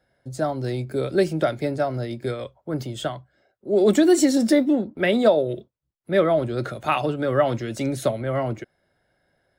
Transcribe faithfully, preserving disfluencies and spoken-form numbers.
这样的一个类型短片这样的一个问题上，我我觉得其实这部没有没有让我觉得可怕，或者没有让我觉得惊悚，没有让我觉得